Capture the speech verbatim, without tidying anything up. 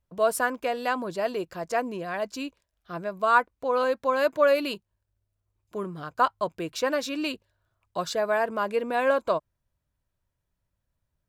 बॉसान केल्ल्या म्हज्या लेखाच्या नियाळाची हांवें वाट पळय पळय पळयली, पूण म्हाका अपेक्षा नाशिल्ली अशा वेळार मागीर मेळ्ळो तो.